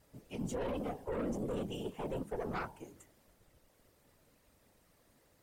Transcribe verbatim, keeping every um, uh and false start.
Enjoying an old lady heading for the market.